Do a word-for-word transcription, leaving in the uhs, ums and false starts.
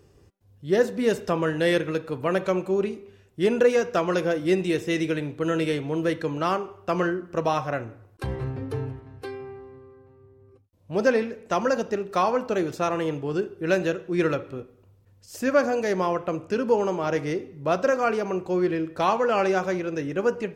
S B S Tamil நேயர்களுக்கு வணக்கம் கூறி இன்றைய தமிழக இந்திய செய்திகளின் பின்னணியை முன்வைக்கும் நான் தமிழ் பிரபாகரன். முதலில் தமிழகத்தில் காவல்துறை விசாரணையின் போது இளைஞர் உயிரிழப்பு. சிவகங்கை மாவட்டம் திருபுவனம் அருகே பத்ரகாளியம்மன் கோவிலில் காவல் ஆணையாக இருந்த இருபத்தி எட்டு